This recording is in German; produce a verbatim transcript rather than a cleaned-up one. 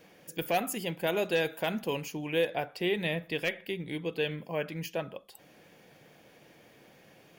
Es befand sich im Keller der Kantonsschule Athene direkt gegenüber dem heutigen Standort.